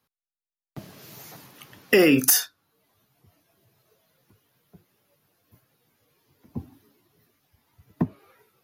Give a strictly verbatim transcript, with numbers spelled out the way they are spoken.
eight.